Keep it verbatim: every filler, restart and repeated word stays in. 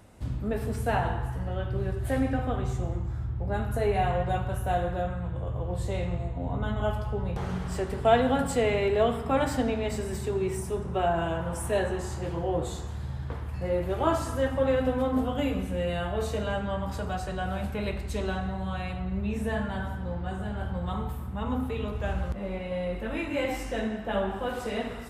מפוסל, זאת אומרת, הוא יוצא מתוך הרישום, הוא גם צייר, הוא גם פסל, הוא גם רושם, הוא אמן רב תחומי. שאת יכולה לראות שלאורך כל השנים יש איזשהו עיסוק בנושא הזה של ראש. וראש זה יכול להיות המון דברים, זה הראש שלנו, המחשבה שלנו, האינטלקט שלנו, מי זה אנחנו, מה זה אנחנו, מה, מה מפעיל אותנו. תמיד יש כאן תערוכות שאיך